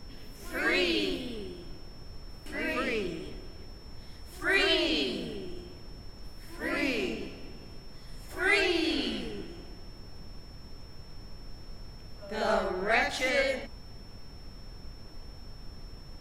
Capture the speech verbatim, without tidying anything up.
Free. Free. Free. Free. Free. The wretched